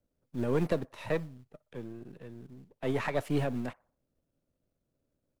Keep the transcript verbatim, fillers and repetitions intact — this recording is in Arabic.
لو انت بتحب ال... ال... اي حاجه فيها من ناحيه